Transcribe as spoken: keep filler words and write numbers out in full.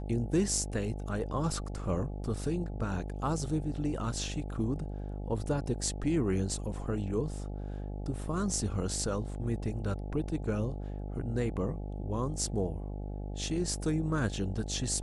In this state, I asked her to think back as vividly as she could of that experience of her youth, to fancy herself meeting that pretty girl, her neighbor, once more. She is to imagine that she